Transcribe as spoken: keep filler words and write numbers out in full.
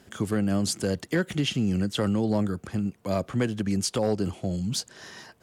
Vancouver announced that air conditioning units are no longer pen, uh, permitted to be installed in homes